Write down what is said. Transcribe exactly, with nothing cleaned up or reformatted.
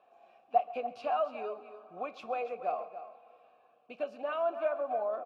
that can tell you which way to go. Because now and forevermore,